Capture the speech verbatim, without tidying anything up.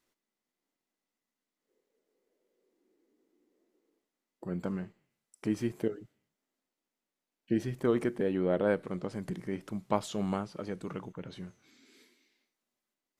Cuéntame, ¿qué hiciste hoy? ¿Qué hiciste hoy que te ayudara de pronto a sentir que diste un paso más hacia tu recuperación?